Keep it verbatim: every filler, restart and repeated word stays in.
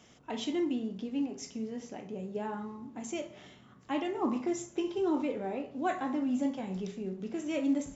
I shouldn't be giving excuses like they're young. I said I don't know because thinking of it right what other reason can I give you because they're in the